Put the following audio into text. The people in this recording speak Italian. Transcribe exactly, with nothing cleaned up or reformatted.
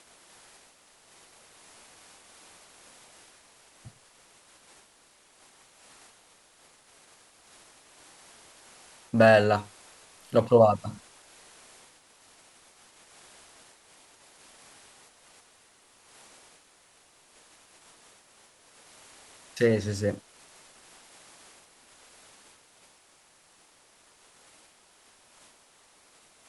Bella, l'ho provata. Sì, sì, sì.